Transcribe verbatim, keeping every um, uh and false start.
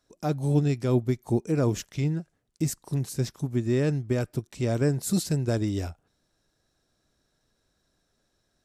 Agurne Gaubeko Erauskin, hizkuntza eskubideen behatokiaren zuzendaria.